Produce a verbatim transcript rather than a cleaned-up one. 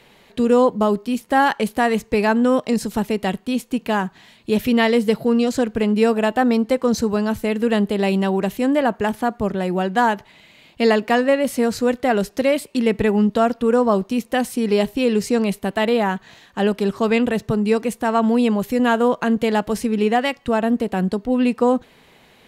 Arturo Bautista está despegando en su faceta artística y a finales de junio sorprendió gratamente con su buen hacer durante la inauguración de la Plaza por la Igualdad. El alcalde deseó suerte a los tres y le preguntó a Arturo Bautista si le hacía ilusión esta tarea, a lo que el joven respondió que estaba muy emocionado ante la posibilidad de actuar ante tanto público